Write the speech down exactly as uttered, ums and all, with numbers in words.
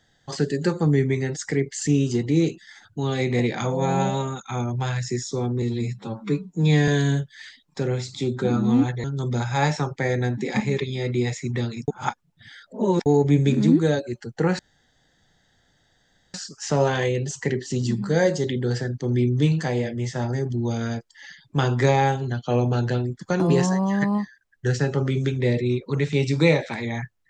Maksud itu pembimbingan skripsi. Jadi mulai dari awal Oh, eh, mahasiswa milih topiknya, terus juga mm-mm, ngolah dan ngebahas sampai nanti akhirnya dia sidang itu aku bimbing mm-mm, juga gitu. Terus selain skripsi juga mm-mm. jadi dosen pembimbing kayak misalnya buat magang. Nah, kalau magang itu kan biasanya Oh, dosen pembimbing dari univnya juga ya Kak ya.